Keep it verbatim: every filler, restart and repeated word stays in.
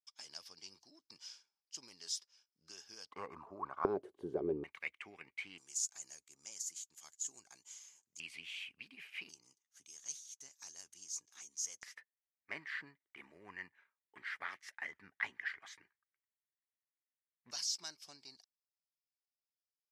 Einer von den Guten. Zumindest gehört er im Hohen Rat zusammen mit Rektorin Themis einer gemäßigten Fraktion an, die sich wie die Feen für die Rechte aller Wesen einsetzt. Menschen, Dämonen und Schwarzalben eingeschlossen. Was man von den